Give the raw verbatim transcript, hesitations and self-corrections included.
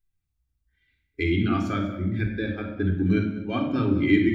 එයින් ආසාදින් හැත්තෑ හත් දෙනෙකුම වාර්තා වූයේ